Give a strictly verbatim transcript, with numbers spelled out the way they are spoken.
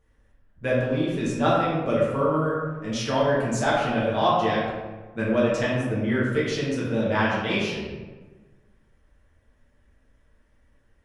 That belief is nothing but a firmer and stronger conception of an object than what attends the mere fictions of the imagination.